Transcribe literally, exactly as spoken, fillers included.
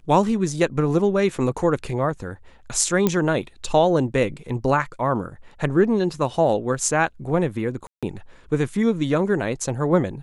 While he was yet but a little way from the court of King Arthur, a stranger knight, tall and big, in black armor, had ridden into the hall where sat Guinevere the queen, with a few of the younger knights and her women,